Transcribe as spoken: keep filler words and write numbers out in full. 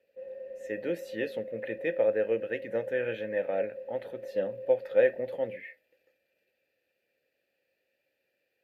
Ces dossiers sont complétés par des rubriques d'intérêt général, entretiens, portraits et comptes rendus.